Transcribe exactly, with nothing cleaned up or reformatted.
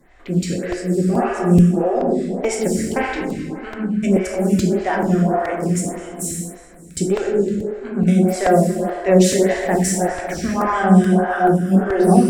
into it. So the main goal is to protect you, and it's going to be that more in these minutes to do it. And so there's certain effects of trauma, of unresolved